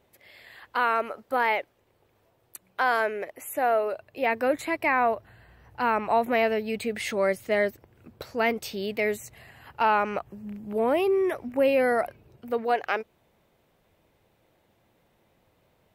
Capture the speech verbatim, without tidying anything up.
Um, but, um, so, yeah, go check out, um, all of my other YouTube shorts. There's plenty. There's, um, one where the one I'm